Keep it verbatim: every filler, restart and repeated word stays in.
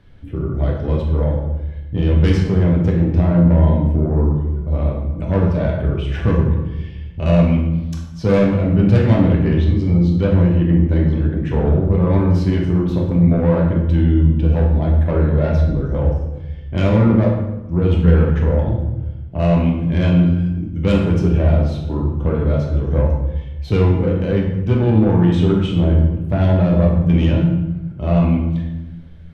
for high cholesterol. You know, basically I'm a ticking time bomb for uh, a heart attack or a stroke. Um, so I've been taking my medications, and it's definitely keeping things under control, but I wanted to see if there was something more I could do to help my cardiovascular health. And I learned about resveratrol um, and the benefits it has for cardiovascular health. So I, I did a little more research, and I found out about Vinia. Um,